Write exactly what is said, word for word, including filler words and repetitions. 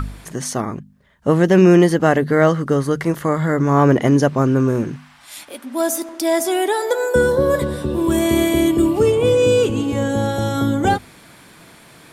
The song. Over the Moon is about a girl who goes looking for her mom and ends up on the moon. It was a desert on the moon when we arrived.